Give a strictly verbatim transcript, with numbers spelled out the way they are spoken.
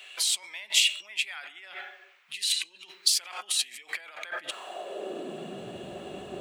somente uma engenharia de estudo será possível. Eu quero até pedir...